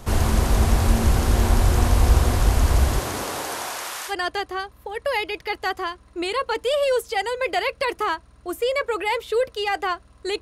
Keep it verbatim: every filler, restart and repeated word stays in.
बनाता था, photo edit करता था। मेरा पति ही उस चैनल में डायरेक्टर था, उसी ने प्रोग्राम शूट किया था।